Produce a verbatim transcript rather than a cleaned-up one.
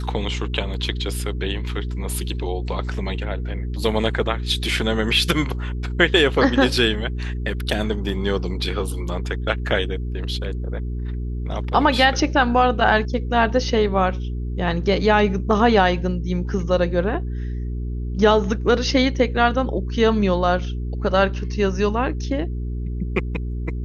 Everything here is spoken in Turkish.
konuşurken açıkçası beyin fırtınası gibi oldu, aklıma geldi. Hani bu zamana kadar hiç düşünememiştim böyle yapabileceğimi. Hep kendim dinliyordum cihazımdan tekrar kaydettiğim şeyleri. Ne yapalım Ama işte. gerçekten bu arada erkeklerde şey var. Yani ge- yaygın, daha yaygın diyeyim kızlara göre. Yazdıkları şeyi tekrardan okuyamıyorlar. O kadar kötü yazıyorlar ki.